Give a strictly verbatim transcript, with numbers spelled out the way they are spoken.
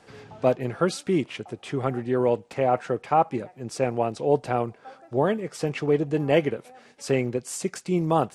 But in her speech at the two hundred year old Teatro Tapia in San Juan's Old Town, Warren accentuated the negative, saying that sixteen months